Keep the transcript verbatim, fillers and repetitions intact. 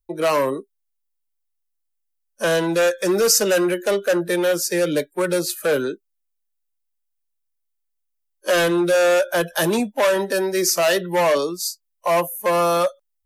ground, and uh, in the cylindrical container, say a liquid is filled, and uh, at any point in the side walls of uh,